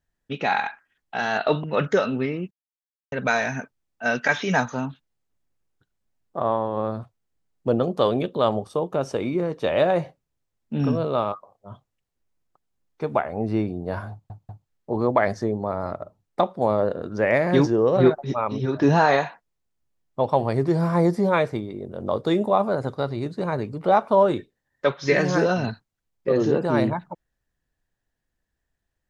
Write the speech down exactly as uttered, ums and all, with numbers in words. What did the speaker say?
Với cả à, ông ấn tượng với bài ờ, ca sĩ nào không? Ờ, mình ấn tượng nhất là một số ca sĩ trẻ ấy, có Ừ. nghĩa là cái bạn gì nhỉ? Một cái bạn gì mà tóc mà rẽ Hiếu giữa Hiếu ra mà Hiếu thứ hai á. không, không phải Hiếu thứ hai. Hiếu thứ hai thì nổi tiếng quá, với lại thật ra thì Hiếu thứ hai thì cứ rap thôi. Tóc Hiếu rẽ thứ hai giữa thì à? Rẽ ừ Hiếu giữa thứ hai thì hát không.